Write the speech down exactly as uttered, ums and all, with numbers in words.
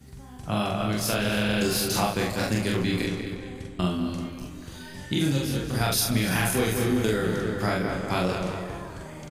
Uh, I'm excited as a topic. I think it'll be good. Um, even though perhaps, I mean, halfway through their private pilot